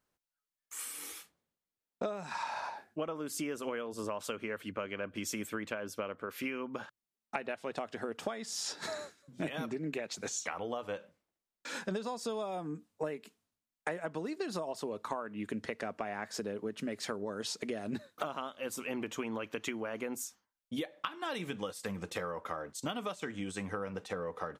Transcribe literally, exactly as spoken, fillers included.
Uh, One of Lucia's oils is also here if you bug an N P C three times about a perfume. I definitely talked to her twice. Yeah, didn't catch this. Gotta love it. And there's also, um, like, I, I believe there's also a card you can pick up by accident, which makes her worse again. Uh-huh. It's in between, like, the two wagons. Yeah, I'm not even listing the tarot cards. None of us are using her in the tarot card